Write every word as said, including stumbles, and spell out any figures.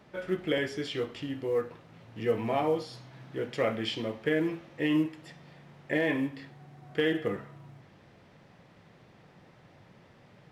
That replaces your keyboard, your mouse, your traditional pen, ink, and paper.